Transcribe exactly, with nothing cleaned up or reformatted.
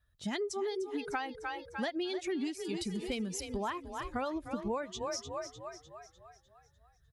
Gentlemen, he cried, let me introduce you to the famous Black Pearl of the Borgias.